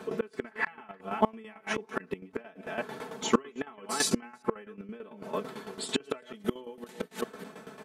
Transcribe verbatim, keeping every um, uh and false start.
what that's going to have on the actual printing bed. So right now it's smack right in the middle. Let's just actually go over to the